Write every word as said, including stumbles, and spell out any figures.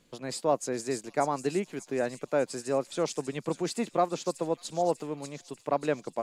Важная ситуация здесь для команды Liquid, и они пытаются сделать все, чтобы не пропустить. Правда, что-то вот с Молотовым у них тут проблемка